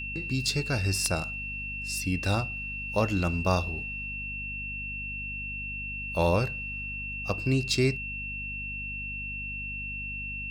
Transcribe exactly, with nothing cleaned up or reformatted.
पीछे का हिस्सा सीधा और लंबा हो और अपनी चेत